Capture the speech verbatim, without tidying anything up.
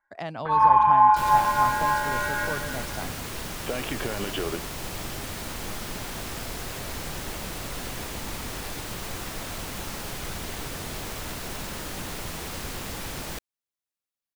and always our time to chat, Tom. Thanks for this. Look forward to next time. Thank you kindly, Jody.